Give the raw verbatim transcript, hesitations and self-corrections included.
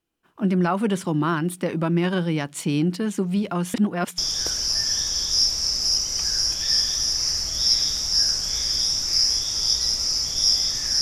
Und im Laufe des Romans, der über mehrere Jahrzehnte sowie aus